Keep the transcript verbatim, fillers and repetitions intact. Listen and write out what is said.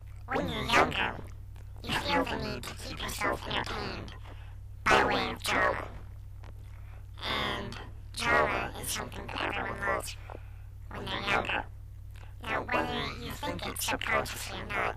When you're younger, you feel the need to keep yourself entertained by way of drama. And drama is something that everyone loves when they're younger. Now, whether you think it subconsciously or not,